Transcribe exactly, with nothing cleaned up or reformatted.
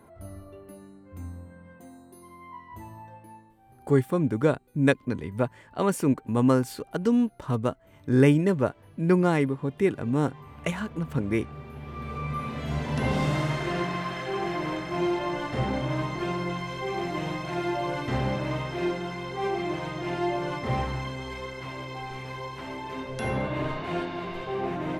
ꯀꯣꯏꯐꯝꯗꯨꯒ ꯅꯛꯅ ꯂꯩꯕ ꯑꯃꯁꯨꯡ ꯃꯃꯜꯁꯨ ꯑꯗꯨꯝ ꯐꯕ ꯂꯩꯅꯕ ꯅꯨꯡꯉꯥꯏꯕ ꯍꯣꯇꯦꯜ ꯑꯃ ꯑꯩꯍꯥꯛꯅ ꯐꯪꯂꯦ꯫